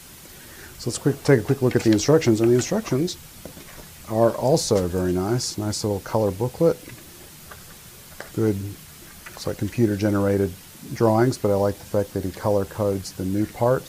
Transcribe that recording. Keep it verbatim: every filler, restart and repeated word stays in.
So let's quick, take a quick look at the instructions, and the instructions are also very nice. Nice little color booklet. Good, looks like computer generated drawings, but I like the fact that he color codes the new part